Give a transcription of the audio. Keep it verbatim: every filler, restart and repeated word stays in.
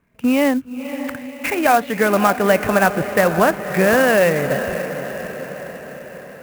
Again. Hey y'all, it's your girl LaMarcolette coming out the set. What's good?